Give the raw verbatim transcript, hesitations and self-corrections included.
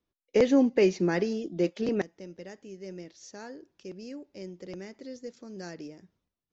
És un peix marí de clima temperat i demersal que viu entre metres de fondària.